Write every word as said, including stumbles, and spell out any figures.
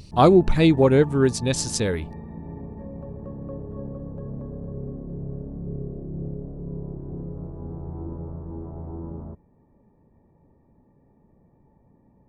I will pay whatever is necessary.